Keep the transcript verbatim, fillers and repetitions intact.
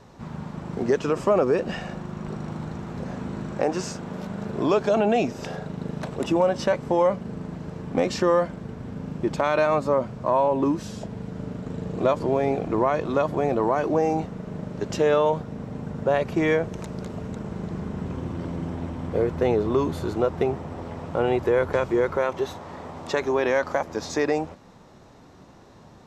and get to the front of it and just look underneath. What you want to check for, make sure your tie downs are all loose. Left wing, the right, left wing, and the right wing, the tail back here. Everything is loose. There's nothing underneath the aircraft. The aircraft, just check the way the aircraft is sitting.